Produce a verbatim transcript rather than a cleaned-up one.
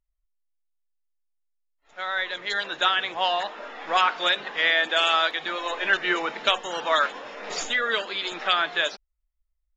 All right, I'm here in the dining hall, Rockland, and uh, I'm going to do a little interview with a couple of our cereal eating contests.